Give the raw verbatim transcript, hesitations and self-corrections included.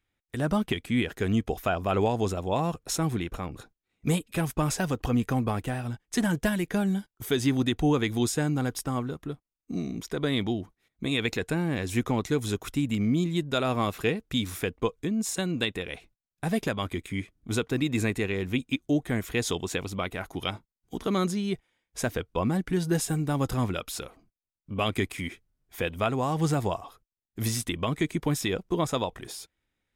La Banque Q est reconnue pour faire valoir vos avoirs sans vous les prendre. Mais quand vous pensez à votre premier compte bancaire, tu sais, dans le temps à l'école, là, vous faisiez vos dépôts avec vos scènes dans la petite enveloppe. Là. Hum, c'était bien beau. Mais avec le temps, ce vieux compte-là vous a coûté des milliers de dollars en frais, puis vous ne faites pas une scène d'intérêt. Avec la Banque Q, vous obtenez des intérêts élevés et aucun frais sur vos services bancaires courants. Autrement dit, ça fait pas mal plus de scènes dans votre enveloppe, ça. Banque Q, faites valoir vos avoirs. Visitez banque q point c a pour en savoir plus.